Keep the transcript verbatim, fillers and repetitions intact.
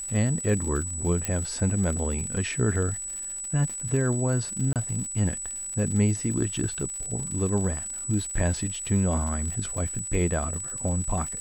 and Edward would have sentimentally assured her that there was nothing in it, that Maisie was just a poor little rat whose passage to Nauheim his wife had paid out of her own pocket.